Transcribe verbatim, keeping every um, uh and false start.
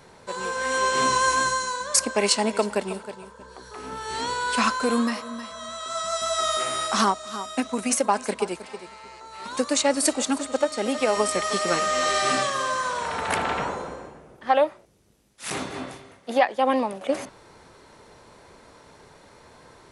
उसकी परेशानी कम करनी हो। क्या करूं मैं? हाँ हाँ मैं पूर्वी से बात करके देख अब तक तो शायद उसे कुछ ना कुछ पता चल ही गया होगा उस लड़की के बारे में। हेलो या या वन मोमेंट प्लीज।